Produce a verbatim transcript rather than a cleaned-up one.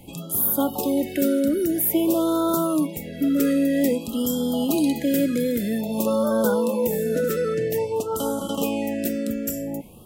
සතුටු සිනා මල් පීදෙනවා